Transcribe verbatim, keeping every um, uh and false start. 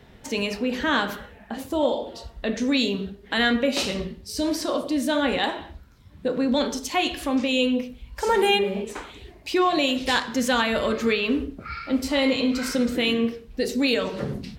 Is we have a thought, a dream, an ambition, some sort of desire that we want to take from being, come on in, purely that desire or dream and turn it into something that's real,